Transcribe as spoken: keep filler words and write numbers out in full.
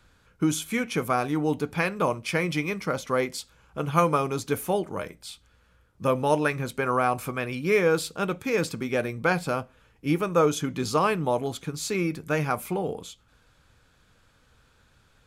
whose future value will depend on changing interest rates and homeowners' default rates. Though modeling has been around for many years and appears to be getting better, even those who design models concede they have flaws.